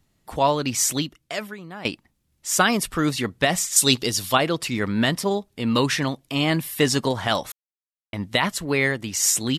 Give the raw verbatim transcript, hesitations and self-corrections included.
quality sleep every night. Science proves your best sleep is vital to your mental, emotional, and physical health. And that's where the Sleep